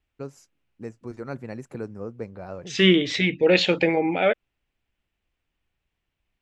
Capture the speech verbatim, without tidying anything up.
Los, les pusieron al final es que los nuevos Vengadores. Sí, sí, por eso tengo... a ver,